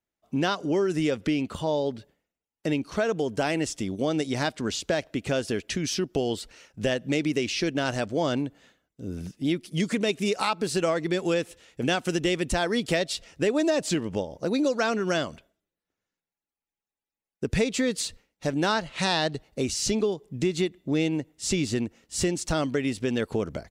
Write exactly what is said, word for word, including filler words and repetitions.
not worthy of being called an incredible dynasty, one that you have to respect because there's two Super Bowls that maybe they should not have won. You you could make the opposite argument with, if not for the David Tyree catch, they win that Super Bowl. Like, we can go round and round. The Patriots have not had a single-digit win season since Tom Brady's been their quarterback.